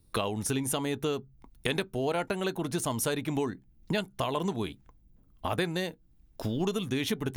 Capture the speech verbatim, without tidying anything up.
Counselling സമയത്ത് എന്റെ പോരാട്ടങ്ങളെക്കുറിച്ച് സംസാരിക്കുമ്പോൾ ഞാൻ തളർന്നുപോയി. അതെന്നെ കൂടുതൽ ദേഷ്യപ്പെടുത്തി.